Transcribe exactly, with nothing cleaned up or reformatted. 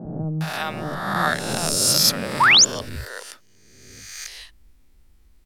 Um, um, sort of